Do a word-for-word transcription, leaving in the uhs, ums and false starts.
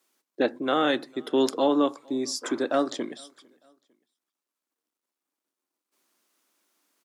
That night he told all of this to the alchemist.